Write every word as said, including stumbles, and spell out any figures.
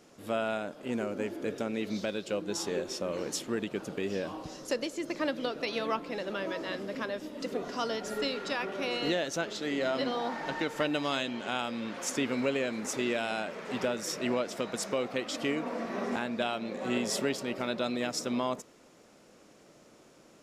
Uh, you know, they've, they've done an even better job this year, so it's really good to be here. So this is the kind of look that you're rocking at the moment, and the kind of different coloured suit jacket. Yeah, it's actually um, little... a good friend of mine, um, Stephen Williams. He uh, he does he works for Bespoke H Q, and um, he's recently kind of done the Aston Martin